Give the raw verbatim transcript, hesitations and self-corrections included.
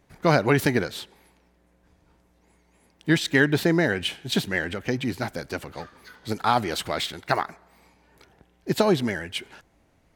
Go ahead. What do you think it is? You're scared to say marriage. It's just marriage, okay? Geez, not that difficult. It was an obvious question. Come on. It's always marriage.